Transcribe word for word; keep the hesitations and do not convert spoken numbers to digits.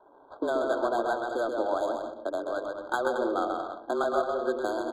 Know that when I left you a boy, that I was, I was in love, and my love was returned.